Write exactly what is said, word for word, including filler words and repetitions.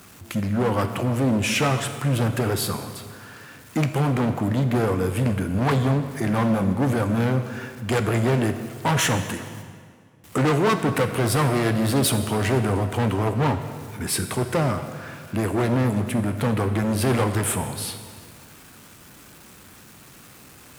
qu'il lui aura trouvé une charge plus intéressante. Il prend donc au ligueur la ville de Noyon et l'en nomme gouverneur. Gabriel est enchanté. Le roi peut à présent réaliser son projet de reprendre Rouen, mais c'est trop tard. Les Rouennais ont eu le temps d'organiser leur défense.